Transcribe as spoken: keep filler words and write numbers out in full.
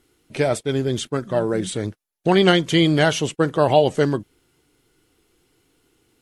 Cast anything sprint car racing. twenty nineteen National Sprint Car Hall of Famer